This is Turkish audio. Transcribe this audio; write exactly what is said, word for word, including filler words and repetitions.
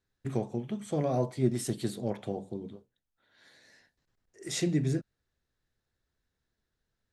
ilkokulduk. Sonra altı yedi sekiz ortaokuldu. Şimdi bizim